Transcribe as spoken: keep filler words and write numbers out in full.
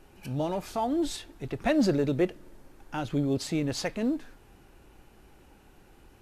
Monophthongs, it depends a little bit, as we will see in a second.